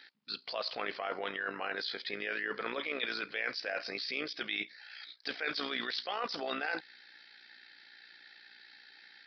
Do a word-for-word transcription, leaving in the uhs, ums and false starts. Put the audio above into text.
plus twenty-five one year and minus fifteen the other year, but I'm looking at his advanced stats, and he seems to be defensively responsible, and that